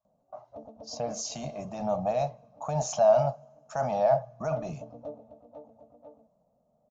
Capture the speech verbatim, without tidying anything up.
Celle-ci est dénommée Queensland Premier Rugby.